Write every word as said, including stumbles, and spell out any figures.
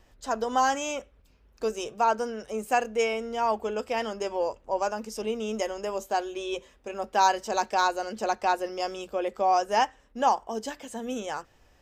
cioè domani così vado in Sardegna o quello che è, non devo, o vado anche solo in India, non devo star lì, prenotare, c'è la casa, non c'è la casa, il mio amico, le cose, no, ho già casa mia.